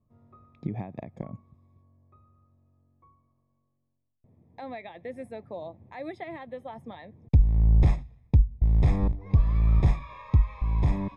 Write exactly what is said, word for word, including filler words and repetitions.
You have Echo. Oh my god, this is so cool. I wish I had this last month.